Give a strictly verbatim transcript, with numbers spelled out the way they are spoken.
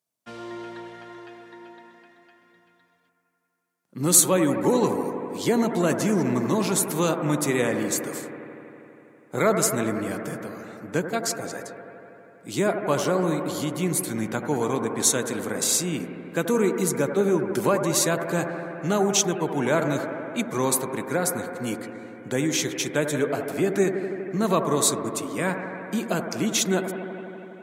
На свою голову я наплодил множество материалистов. Радостно ли мне от этого? Да как сказать. Я, пожалуй, единственный такого рода писатель в России, который изготовил два десятка научно-популярных и просто прекрасных книг, дающих читателю ответы на вопросы бытия и отлично